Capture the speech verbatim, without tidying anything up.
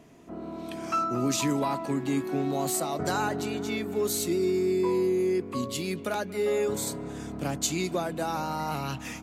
Hoje eu acordei com mó saudade de você. Pedi pra Deus pra te guardar